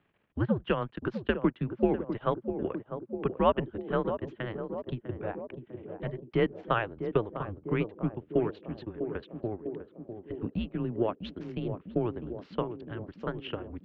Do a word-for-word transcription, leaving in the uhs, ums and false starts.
Little John took a step or two forward to help the boy, but Robin Hood held up his hand to keep him back, and a dead silence fell upon the great group of foresters who had pressed forward, and who eagerly watched the scene before them in the soft amber sunshine which